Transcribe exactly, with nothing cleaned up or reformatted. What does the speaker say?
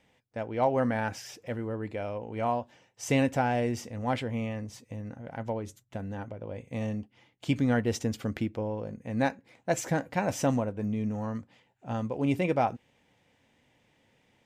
that we all wear masks everywhere we go. We all sanitize and wash our hands. And I've always done that, by the way, and keeping our distance from people. And, and that, that's kind of, kind of somewhat of the new norm. Um, but when you think about